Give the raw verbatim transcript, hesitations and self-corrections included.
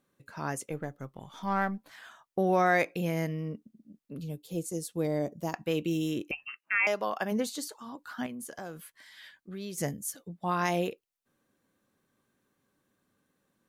cause irreparable harm, or in, you know, cases where that baby is viable. I mean, there's just all kinds of reasons why